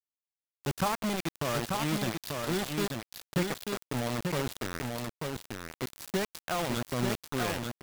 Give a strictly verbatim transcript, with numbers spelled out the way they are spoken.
The Talkman guitar is using Bluetooth pickup system on the Pro Series. It's six elements on the grid.